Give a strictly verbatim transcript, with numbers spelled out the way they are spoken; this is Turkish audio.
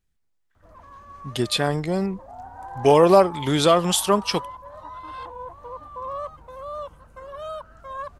Geçen gün bu aralar Louis Armstrong çok